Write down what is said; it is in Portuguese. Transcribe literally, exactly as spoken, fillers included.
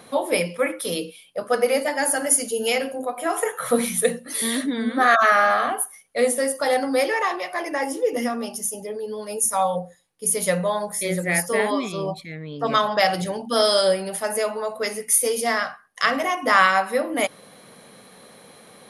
Vou ver, por quê? Eu poderia estar gastando esse dinheiro com qualquer outra coisa, uhum. mas eu estou escolhendo melhorar a minha qualidade de vida, realmente, assim, dormir num lençol que seja bom, que seja Exatamente, gostoso, amiga. Tomar um belo de um banho, fazer alguma coisa que seja agradável, né?